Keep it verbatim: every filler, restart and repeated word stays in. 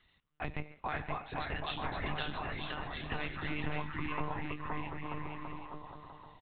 I think I think suspension is done.